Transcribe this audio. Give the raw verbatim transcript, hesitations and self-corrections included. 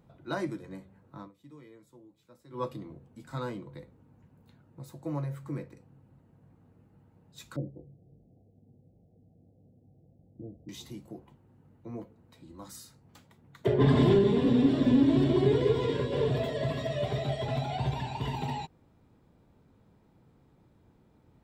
ライブでね、あのひどい演奏を聴かせるわけにもいかないので、まあ、そこもね、含めて、しっかりと、練習していこうと思っています。